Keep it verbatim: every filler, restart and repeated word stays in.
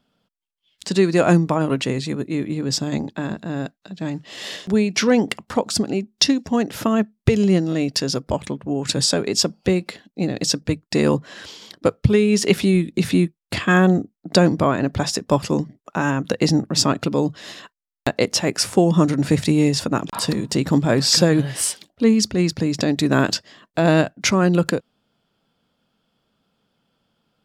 To do with your own biology, as you you, you were saying, uh, uh, Jane. We drink approximately two point five billion litres of bottled water, so it's a big, you know, it's a big deal. But please, if you if you can, don't buy it in a plastic bottle uh, that isn't recyclable. Uh, it takes four hundred fifty years for that to decompose. So please, please, please don't do that. Uh, try and look at